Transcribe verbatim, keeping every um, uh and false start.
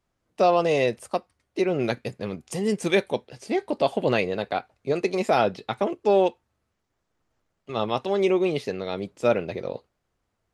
ターはね、使ってるんだけど、でも全然つぶやくこと、つぶやくことはほぼないね。なんか、基本的にさ、アカウント、まあ、まともにログインしてるのがみっつあるんだけど、